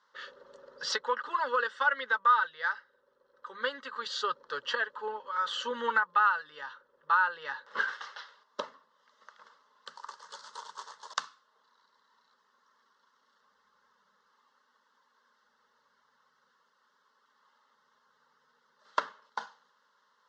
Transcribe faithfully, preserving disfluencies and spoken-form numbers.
Se qualcuno vuole farmi da balia, commenti qui sotto, cerco, assumo una balia, balia.